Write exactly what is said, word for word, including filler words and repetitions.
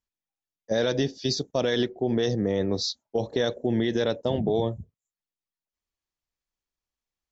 Era difícil para ele comer menos, porque a comida era tão boa.